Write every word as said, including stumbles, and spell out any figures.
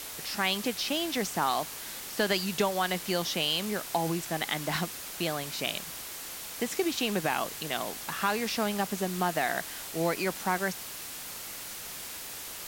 trying to change yourself so that you don't want to feel shame, you're always going to end up feeling shame. This could be shame about, you know, how you're showing up as a mother or your progress